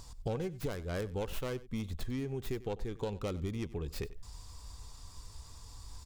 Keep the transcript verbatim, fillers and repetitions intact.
অনেক জায়গায় বর্ষায় পিচ ধুয়ে মুছে পথের কঙ্কাল বেরিয়ে পড়েছে।